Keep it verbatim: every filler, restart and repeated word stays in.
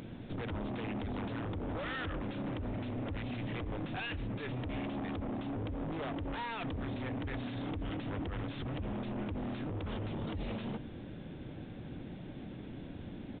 That's this evening. We are proud to present this Roberta Swing.